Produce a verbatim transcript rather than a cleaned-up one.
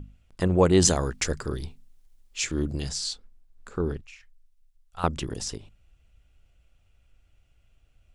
And what is our trickery, shrewdness, courage, obduracy?